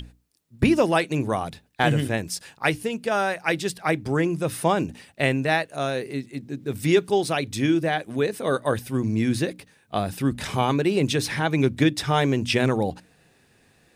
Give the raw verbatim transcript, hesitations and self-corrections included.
be the lightning rod at mm-hmm. events. I think uh, I just I bring the fun, and that uh, it, it, the vehicles I do that with are, are through music, uh, through comedy, and just having a good time in general.